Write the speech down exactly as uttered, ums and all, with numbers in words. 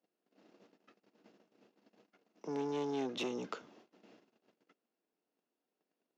у меня нет денег